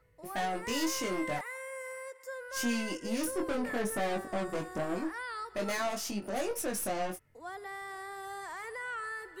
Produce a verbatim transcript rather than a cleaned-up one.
foundation does. She used to think herself a victim, but now she blames herself